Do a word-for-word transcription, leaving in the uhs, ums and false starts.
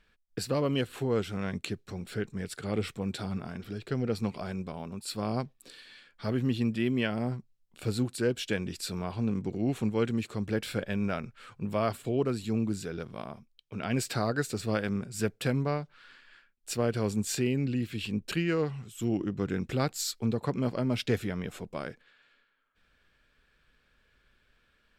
Es war bei mir vorher schon ein Kipppunkt, fällt mir jetzt gerade spontan ein. Vielleicht können wir das noch einbauen. Und zwar habe ich mich in dem Jahr versucht, selbstständig zu machen im Beruf und wollte mich komplett verändern und war froh, dass ich Junggeselle war. Und eines Tages, das war im September zweitausendzehn, lief ich in Trier so über den Platz und da kommt mir auf einmal Steffi an mir vorbei.